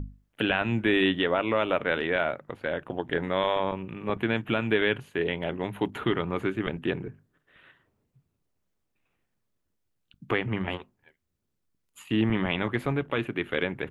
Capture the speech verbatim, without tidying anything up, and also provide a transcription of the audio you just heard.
plan de llevarlo a la realidad. O sea, como que no, no tienen plan de verse en algún futuro. No sé si me entiendes. Pues me imagino, sí, me imagino que son de países diferentes,